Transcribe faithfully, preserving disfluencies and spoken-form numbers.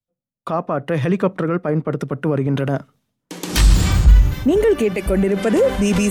காப்பாற்ற ஹெலிகாப்டர்கள் பயன்படுத்தப்பட்டு வருகின்றன. நீங்கள் கேட்டுக்கொண்டிருப்பது பிபிசி